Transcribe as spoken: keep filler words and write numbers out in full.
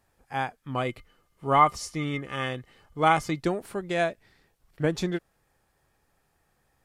at Mike Rothstein. And lastly, don't forget, mentioned it